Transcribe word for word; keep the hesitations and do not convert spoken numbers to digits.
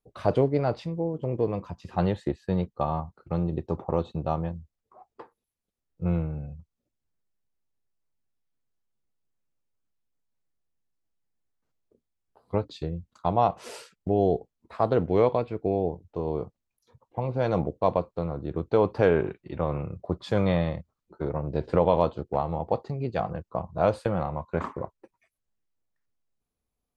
가족이나 친구 정도는 같이 다닐 수 있으니까 그런 일이 또 벌어진다면, 음, 그렇지. 아마 뭐 다들 모여가지고 또 평소에는 못 가봤던 어디 롯데호텔 이런 고층에 그런 데 들어가가지고 아마 버팅기지 않을까. 나였으면 아마 그랬을 것 같아.